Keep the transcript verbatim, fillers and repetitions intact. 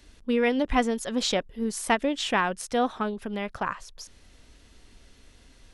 We were in the presence of a ship whose severed shrouds still hung from their clasps.